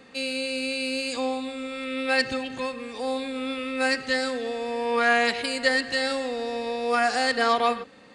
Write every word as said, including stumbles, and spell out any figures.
أمتكم أمة واحدة وأنا رب